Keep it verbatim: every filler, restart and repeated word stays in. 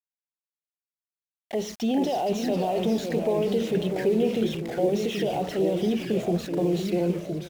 Es diente als Verwaltungsgebäude für die Königlich Preußische Artillerieprüfungskommission.